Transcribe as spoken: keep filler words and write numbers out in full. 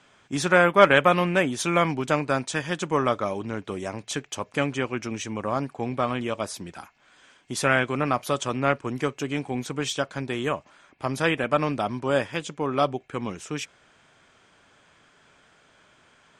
이스라엘과 레바논 내 이슬람 무장단체 헤즈볼라가 오늘도 양측 접경 지역을 중심으로 한 공방을 이어갔습니다. 이스라엘군은 앞서 전날 본격적인 공습을 시작한 데 이어 밤사이 레바논 남부의 헤즈볼라 목표물 수십